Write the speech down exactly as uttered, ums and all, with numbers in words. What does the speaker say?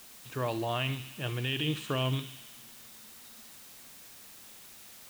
Draw a line emanating from